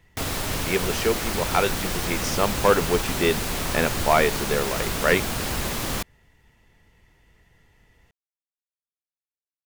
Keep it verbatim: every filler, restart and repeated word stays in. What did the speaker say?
Be able to show people how to duplicate some part of what you did and apply it to their life, right?